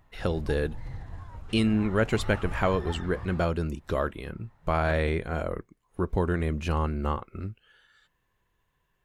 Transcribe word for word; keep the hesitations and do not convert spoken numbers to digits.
Hill did in retrospect of how it was written about in The Guardian by a reporter named John Naughton.